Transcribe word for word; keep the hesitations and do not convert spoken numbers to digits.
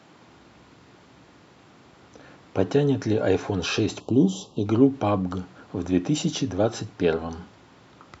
Потянет ли айфон шесть плюс игру пабг в две тысячи двадцать первом?